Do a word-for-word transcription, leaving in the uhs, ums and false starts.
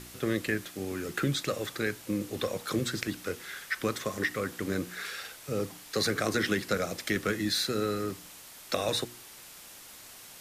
geht, wo ja Künstler auftreten oder auch grundsätzlich bei Sportveranstaltungen, dass ein ganz ein schlechter Ratgeber ist, da so